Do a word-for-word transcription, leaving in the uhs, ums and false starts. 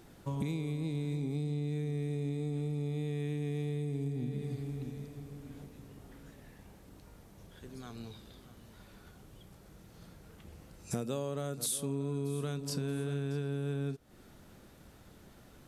خیلی ممنون. ندارد صورت